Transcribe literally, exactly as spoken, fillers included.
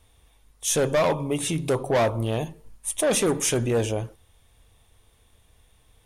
"Trzeba obmyślić dokładnie, w co się przebierze."